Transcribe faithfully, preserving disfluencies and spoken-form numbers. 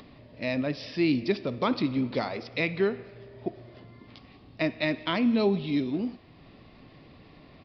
And let's see, just a bunch of you guys. Edgar, who, and, and I know you.